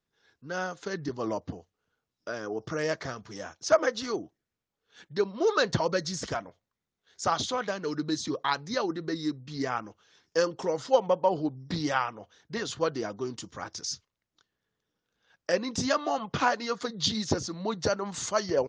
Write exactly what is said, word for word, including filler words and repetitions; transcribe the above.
na fe develop eh wo prayer camp ya samaji o the moment a obeji sika no sa so dan na odebesi o ade a odebeye bia no enkrofo mbaba ho bia no this is what they are going to practice. And into your mom party of Jesus moja no fire